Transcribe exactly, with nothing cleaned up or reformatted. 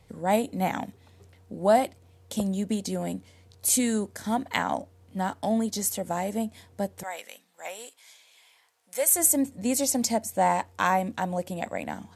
right now, what can you be doing to come out not only just surviving, but thriving, right? This is some, these are some tips that I'm I'm looking at right now.